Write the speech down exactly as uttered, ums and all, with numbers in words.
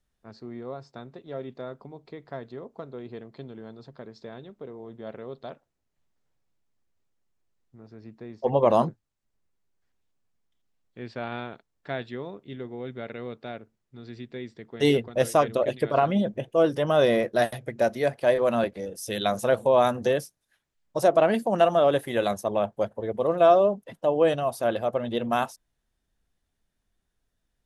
Ha subido bastante y ahorita como que cayó cuando dijeron que no lo iban a sacar este año, pero volvió a rebotar. No sé si te diste ¿Cómo, cuenta. perdón? Esa cayó y luego volvió a rebotar. No sé si te diste cuenta Sí, cuando dijeron exacto. que Es no que iba a para mí salir. es todo el tema de las expectativas que hay, bueno, de que se lanzara el juego antes. O sea, para mí es como un arma de doble filo lanzarlo después, porque por un lado está bueno, o sea, les va a permitir más